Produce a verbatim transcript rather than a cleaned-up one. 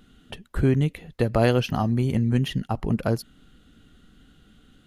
König der Bayerischen Armee in München ab und als